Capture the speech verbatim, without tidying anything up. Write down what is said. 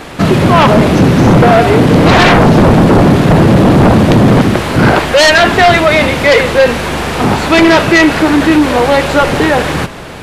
Man, I'll tell you what, Indications, I'm swinging up there and coming in with my legs up there.